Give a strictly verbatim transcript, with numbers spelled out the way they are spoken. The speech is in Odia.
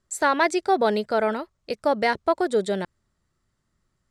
ସାମାଜିକ ବନୀକରଣ ଏକ ବ୍ୟାପକ ଯୋଜନା